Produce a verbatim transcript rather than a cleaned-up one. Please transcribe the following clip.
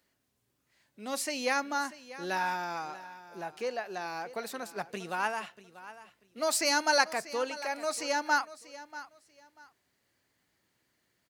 No se llama la, la, ¿qué? La, la ¿cuáles son las? La privada. No se llama la católica, no se llama